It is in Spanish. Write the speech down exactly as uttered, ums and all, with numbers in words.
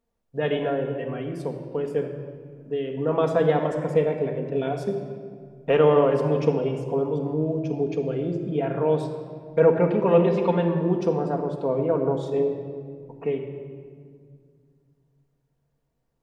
de harina de, de maíz o puede ser de una masa ya más casera que la gente la hace, pero es mucho maíz, comemos mucho, mucho maíz y arroz, pero creo que en Colombia sí comen mucho más arroz todavía o no sé, ok.